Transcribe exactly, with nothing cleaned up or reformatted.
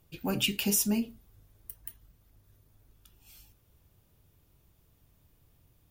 Won't you kiss me?